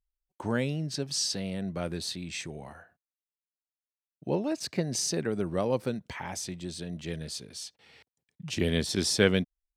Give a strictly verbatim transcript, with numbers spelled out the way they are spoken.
Grains of sand by the seashore. Well, let's consider the relevant passages in Genesis. Genesis seventeen,